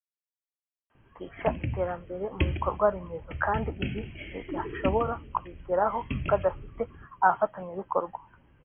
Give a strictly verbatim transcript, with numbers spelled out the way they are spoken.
kwihutisha iterambere mu bikorwa remezo kandi ibi ntigashobora kubigeraho kadafite abafatanyabikorwa